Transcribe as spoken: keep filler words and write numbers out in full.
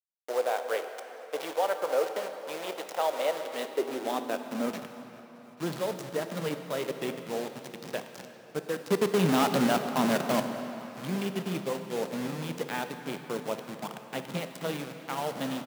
for that race. If you want a promotion, you need to tell management that you want that promotion. Results definitely play a big role in success, but they're typically not enough on their own. You need to be vocal and you need to advocate for what you want. I can't tell you how many